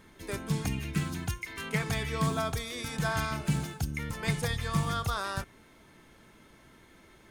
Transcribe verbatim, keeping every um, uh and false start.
Tú que me dio la vida, me enseñó a amar.